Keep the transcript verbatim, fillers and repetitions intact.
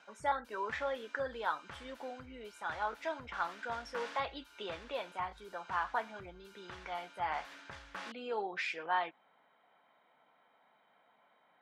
像比如说一个两居公寓想要正常装修带一点点家具的话，换成人民币应该在六十万。